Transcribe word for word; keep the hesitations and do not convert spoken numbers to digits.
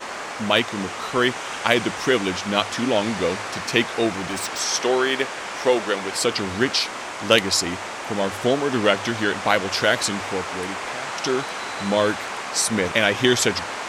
Michael McCurry. I had the privilege not too long ago to take over this storied program with such a rich legacy from our former director here at Bible Tracts Incorporated, Pastor Mark Smith. And I hear such